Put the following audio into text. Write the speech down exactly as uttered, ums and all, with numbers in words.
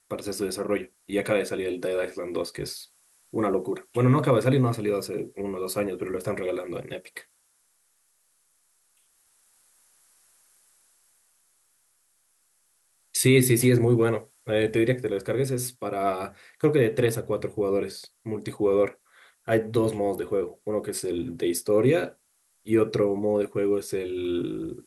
para hacer su desarrollo. Y acaba de salir el Dead Island dos, que es una locura. Bueno, no acaba de salir, no ha salido hace uno o dos años, pero lo están regalando en Epic. Sí, sí, sí, es muy bueno. Eh, te diría que te lo descargues, es para, creo que de tres a cuatro jugadores, multijugador. Hay dos modos de juego, uno que es el de historia y otro modo de juego es el